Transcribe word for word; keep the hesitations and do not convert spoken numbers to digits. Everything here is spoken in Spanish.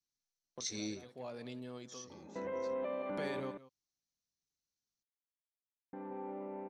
Porque sí. La que jugaba de niño y todo. Sí, sí, sí. Pero...